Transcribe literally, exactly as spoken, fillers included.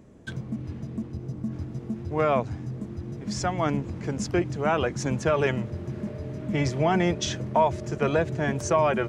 Well, if someone can speak to Alex and tell him he's one inch off to the left-hand side of